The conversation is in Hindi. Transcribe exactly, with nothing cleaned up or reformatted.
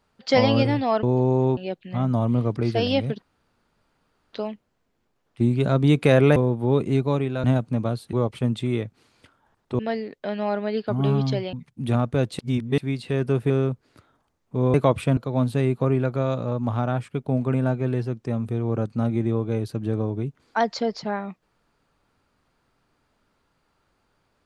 चलेंगे और ना, तो नॉर्मल अपने। हाँ, नॉर्मल कपड़े ही सही है चलेंगे। फिर तो। ठीक है, अब ये केरला, तो वो एक और इलाका है अपने पास, वो ऑप्शन चाहिए तो। नॉर्मल नॉर्मली कपड़े भी हाँ, चलेंगे। जहाँ पे अच्छी बीच बीच है तो फिर वो एक ऑप्शन का कौन सा एक और इलाका, अ, महाराष्ट्र के कोंकण इलाके ले सकते हैं हम, फिर वो रत्नागिरी हो गए, ये सब जगह हो गई। अच्छा अच्छा।